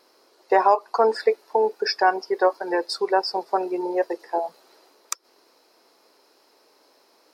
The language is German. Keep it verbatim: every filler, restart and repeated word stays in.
Der Hauptkonfliktpunkt bestand jedoch in der Zulassung von Generika.